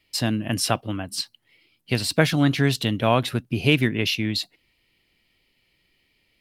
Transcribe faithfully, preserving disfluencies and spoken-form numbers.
and, and supplements. He has a special interest in dogs with behavior issues